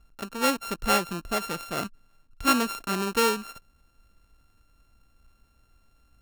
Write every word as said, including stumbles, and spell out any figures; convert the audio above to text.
A great surprise and pleasure, sir. Promise I'm engaged.